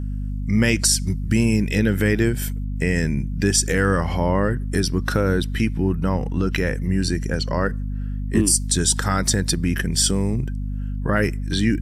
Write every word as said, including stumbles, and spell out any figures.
makes being innovative in this era hard is because people don't look at music as art. It's mm. just content to be consumed, right? You